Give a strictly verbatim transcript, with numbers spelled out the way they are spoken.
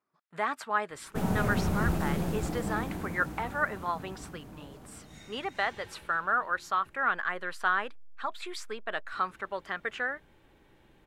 That's why the Sleep Number Smart Bed is designed for your ever-evolving sleep needs. Need a bed that's firmer or softer on either side? Helps you sleep at a comfortable temperature?